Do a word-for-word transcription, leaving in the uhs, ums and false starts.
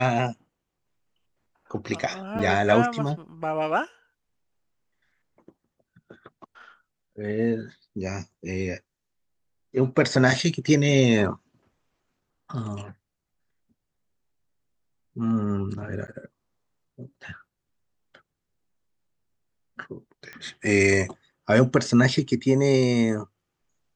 Ah, complicada. Ah, Ya la va, última. va, va, va. A ver, ya. eh, es un personaje que tiene. ah, mm, a ver, a ver. Eh, hay un personaje que tiene